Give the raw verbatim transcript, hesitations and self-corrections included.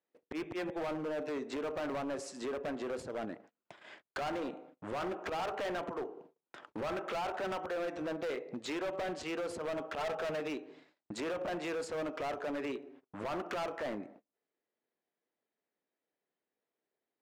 పీపీఎంకు one minute zero point one yes zero point zero seven కానీ one Clark అయినప్పుడు one Clark అయినప్పుడు ఏమవుతుందంటే zero point zero seven Clark అనేది zero point zero seven Clark అనేది one Clark అయింది.